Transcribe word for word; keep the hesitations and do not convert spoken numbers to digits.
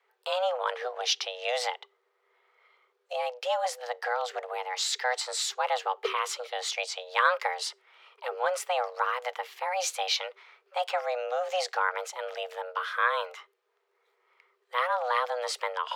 anyone who wished to use it. The idea was that the girls would wear their skirts and sweaters while passing through the streets of Yonkers, and once they arrived at the ferry station, they could remove these garments and leave them behind. That allowed them to spend the